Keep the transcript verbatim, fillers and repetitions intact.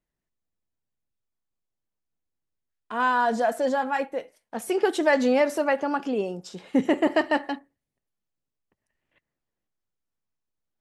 Ah, já, você já vai ter. Assim que eu tiver dinheiro, você vai ter uma cliente.